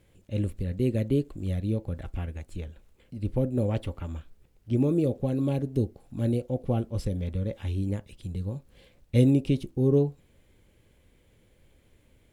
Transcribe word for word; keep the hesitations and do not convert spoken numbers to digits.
eluf piero adek gadek mia ariyo kod apar gachiel. Ripodno wacho kama: gimomiyo kwan mar dhok mane okwal osemedore ahinya e kindego en nikech oro